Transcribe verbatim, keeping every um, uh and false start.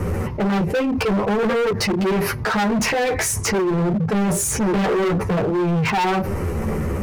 And I think in order to give context to this network that we have